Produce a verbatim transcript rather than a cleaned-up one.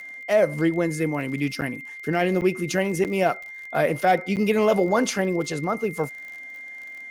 Every Wednesday morning we do training. If you're not in the weekly trainings, hit me up. Uh, in fact, you can get in level one training, which is monthly for